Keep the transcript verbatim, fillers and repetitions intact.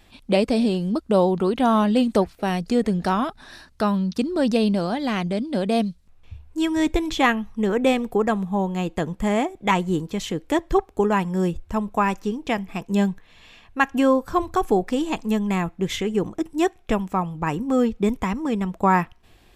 để thể hiện mức độ rủi ro liên tục và chưa từng có. Còn chín mươi giây nữa là đến nửa đêm. Nhiều người tin rằng nửa đêm của đồng hồ ngày tận thế đại diện cho sự kết thúc của loài người thông qua chiến tranh hạt nhân. Mặc dù không có vũ khí hạt nhân nào được sử dụng ít nhất trong vòng bảy mươi đến tám mươi năm qua.